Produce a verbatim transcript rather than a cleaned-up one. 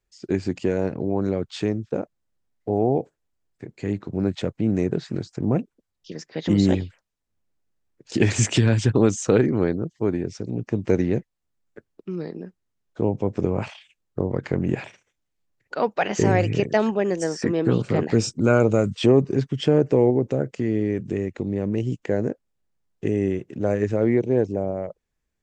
Ese queda como en la ochenta o creo que hay como una Chapinero, si no estoy mal. ¿Quieres que vayamos hoy? Y ¿quieres que vayamos hoy? Bueno, podría ser, me encantaría, Bueno, como para probar, como para cambiar. como para saber qué Eh, tan buena es la sí, comida como para- mexicana. pues la verdad, yo he escuchado de todo Bogotá que de comida mexicana, eh, la de esa birria es la